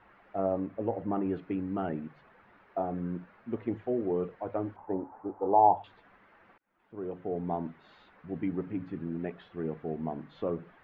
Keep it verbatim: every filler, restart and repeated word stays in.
um, a lot of money has been made. Um, looking forward, I don't think that the last three or four months will be repeated in the next three or four months. So